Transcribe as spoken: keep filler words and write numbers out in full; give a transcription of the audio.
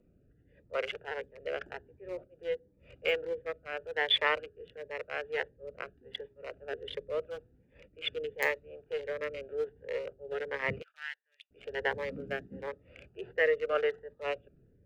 بارش پراکنده و خفیفی رخ میده. امروز و فردا در شرق کشور در بعضی از صورت افزایش سرعت وزش باد رو پیش بینی کردیم. تهران هم امروز غبار محلی خواهد داشت. میشه دما امروز در تهران بیست درجه بالا استفاده